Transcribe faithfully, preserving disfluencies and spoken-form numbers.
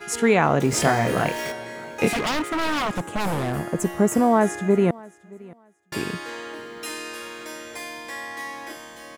It's reality star I like. If you aren't familiar with a Cameo, it's a personalized video.